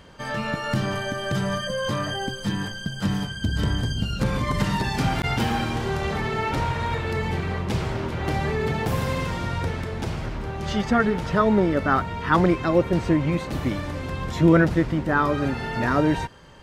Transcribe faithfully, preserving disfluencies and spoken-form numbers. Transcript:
She started to tell me about how many elephants there used to be. two hundred fifty thousand, now there's